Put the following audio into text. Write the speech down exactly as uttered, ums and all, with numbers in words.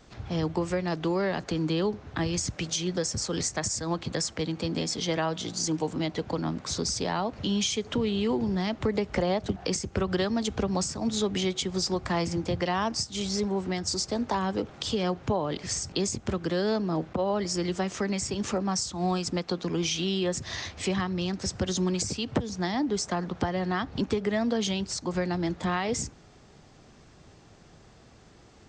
É, o governador atendeu a esse pedido, essa solicitação aqui da Superintendência Geral de Desenvolvimento Econômico e Social e instituiu, né, por decreto, esse programa de promoção dos Objetivos Locais Integrados de Desenvolvimento Sustentável, que é o POLIS. Esse programa, o POLIS, ele vai fornecer informações, metodologias, ferramentas para os municípios, né, do estado do Paraná, integrando agentes governamentais,